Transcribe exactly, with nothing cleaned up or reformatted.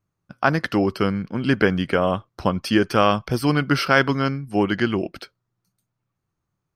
Anekdoten und lebendiger, pointierter Personenbeschreibungen wurde gelobt.